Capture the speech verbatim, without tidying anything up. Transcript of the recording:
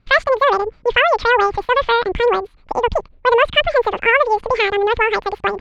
Fast and exhilarated, you follow your trail way through silver fir and pine woods to Eagle Peak, where the most comprehensive of all the views to be had on the North Wall Heights are displayed.